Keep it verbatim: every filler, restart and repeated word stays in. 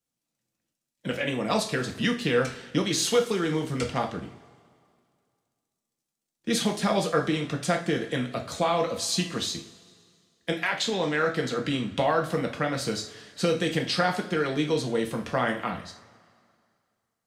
And if anyone else cares, if you care, you'll be swiftly removed from the property. These hotels are being protected in a cloud of secrecy, and actual Americans are being barred from the premises so that they can traffic their illegals away from prying eyes.